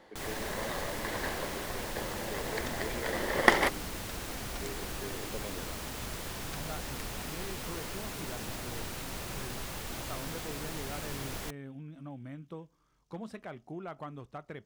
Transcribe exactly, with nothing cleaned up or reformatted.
¿Hasta dónde podría llegar el, eh, un, un aumento? ¿Cómo se calcula cuando está trepando?